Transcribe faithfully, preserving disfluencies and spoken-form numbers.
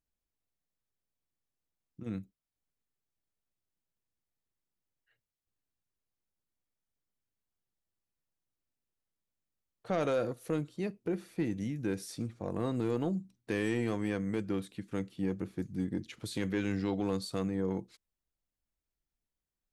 Hum. Cara, franquia preferida, assim, falando, eu não tenho a minha, meu Deus, que franquia preferida. Tipo assim, eu vejo um jogo lançando e eu